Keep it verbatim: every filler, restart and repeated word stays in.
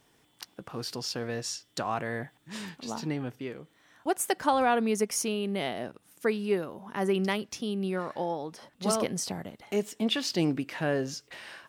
the Postal Service, Daughter, just wow. to name a few. What's the Colorado music scene uh, for you as a nineteen-year-old just well, getting started? It's interesting because